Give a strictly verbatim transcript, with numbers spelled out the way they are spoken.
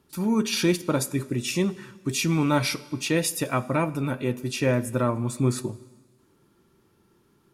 Существует шесть простых причин, почему наше участие оправдано и отвечает здравому смыслу.